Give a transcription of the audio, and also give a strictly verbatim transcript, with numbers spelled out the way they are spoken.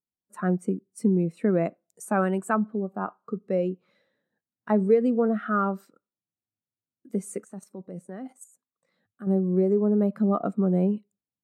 time to, to move through it. So an example of that could be, I really want to have this successful business and I really want to make a lot of money.